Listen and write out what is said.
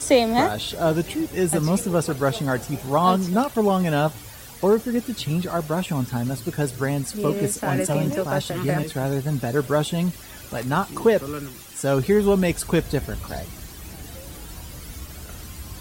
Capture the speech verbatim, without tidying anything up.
Same है. Uh, the truth is that most of us are brushing our teeth wrong, not for long enough, or we forget to change our brush on time. That's because brands focus on selling flashy gimmicks rather than better brushing, but not Quip. So here's what makes Quip different, Craig.